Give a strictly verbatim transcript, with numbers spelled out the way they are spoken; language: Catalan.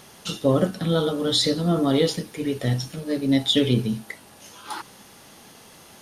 Suport en l'elaboració de memòries d'activitats del Gabinet Jurídic.